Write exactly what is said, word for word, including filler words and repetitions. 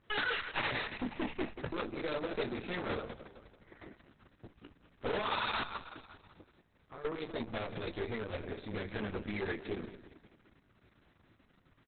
Look, you gotta look at the camera though. I really think about like your hair like this. You got kind of a beard too.